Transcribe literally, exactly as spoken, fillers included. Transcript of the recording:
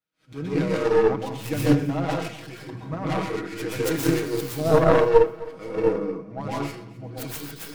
donner euh, qui vient de l'image, qui crée l'image, je dirais que souvent, euh, moi, je, mon